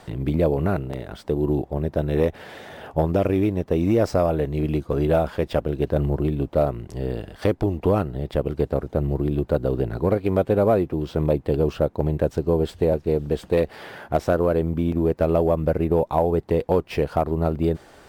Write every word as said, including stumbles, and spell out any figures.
Bilabonan, e, asteburu honetan ere, Hondarribin eta Idiazabalen ibiliko dira G txapelketan murgilduta, e, G puntuan e, txapelketa horretan murgilduta daudenak. Horrekin batera baditu zenbait gauza komentatzeko, besteak beste azaroaren biru eta lauan berriro ahobete hotxe jardunaldien